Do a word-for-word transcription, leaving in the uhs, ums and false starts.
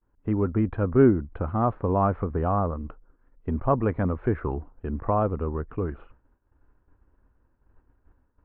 He would be tabooed to half the life of the island, in public an official, in private a recluse.